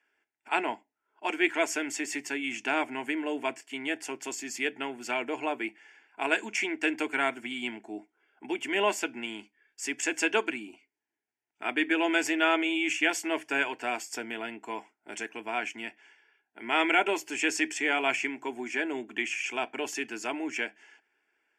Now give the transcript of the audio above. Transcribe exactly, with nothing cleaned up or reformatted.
Ano, odvykla jsem si sice již dávno vymlouvat ti něco, co jsi s jednou vzal do hlavy, ale učiň tentokrát výjimku. Buď milosrdný, jsi přece dobrý. Aby bylo mezi námi již jasno v té otázce, milenko, řekl vážně. Mám radost, že si přijala Šimkovu ženu, když šla prosit za muže.